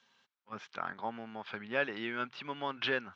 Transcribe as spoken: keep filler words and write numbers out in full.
Ouais, c'était un grand moment familial et il y a eu un petit moment de gêne.